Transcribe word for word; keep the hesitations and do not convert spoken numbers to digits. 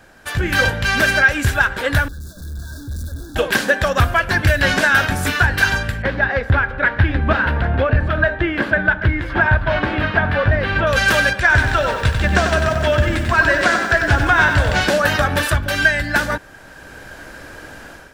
Nuestra isla es la de todas partes vienen a visitarla. Ella es atractiva, por eso le dicen la isla bonita. Por eso yo le canto que todos los boricuas levanten la mano. Hoy vamos a poner la